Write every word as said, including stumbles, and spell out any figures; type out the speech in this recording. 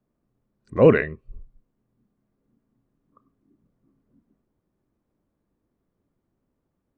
Loading?